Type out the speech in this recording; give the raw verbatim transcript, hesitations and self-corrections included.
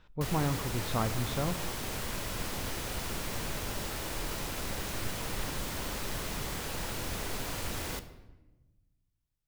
Was my uncle beside himself?